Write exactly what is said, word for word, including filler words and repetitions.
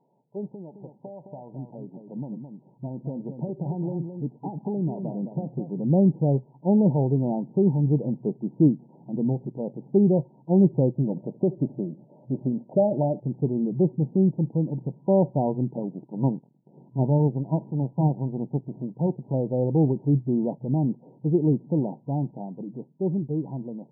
Printing up to four thousand pages per month. Now in terms of paper handling, it's actually not that impressive, with a main tray only holding around three hundred fifty sheets, and a multi-purpose feeder only taking up to fifty sheets. It seems quite light considering that this machine can print up to four thousand pages per month. Now there is an optional five hundred fifty sheet paper tray available, which we do recommend, as it leads to less downtime, but it just doesn't beat handling a